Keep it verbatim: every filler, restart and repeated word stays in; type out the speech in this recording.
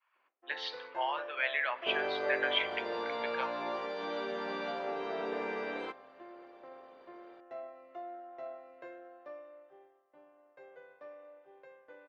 List all the valid options that are scheduled to become.